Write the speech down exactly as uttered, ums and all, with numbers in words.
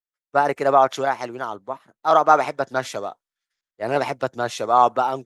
بعد كده باقعد شوية حلوين على البحر، أروح بقى باحب أتمشى بقى، يعني أنا باحب أتمشى بقى، أقعد بقى